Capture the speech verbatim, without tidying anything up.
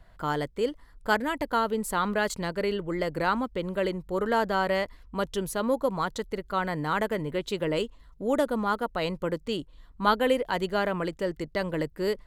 காலத்தில் கர்நாடகாவின் சாம்ராஜ் நகரில் உள்ள கிராமப் பெண்களின் பொருளாதார மற்றும் சமூக மாற்றத்திற்கான நாடக நிகழ்ச்சிகளை ஊடகமாகப் பயன்படுத்தி மகளிர் அதிகாரமளித்தல் திட்டங்களுக்கு